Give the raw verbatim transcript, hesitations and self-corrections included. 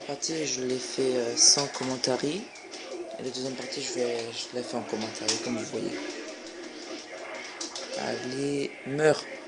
La partie, je l'ai fait euh, sans commentaire. Et la deuxième partie, je, vais, je l'ai fait en commentaire, comme vous voyez. Allez, meurs.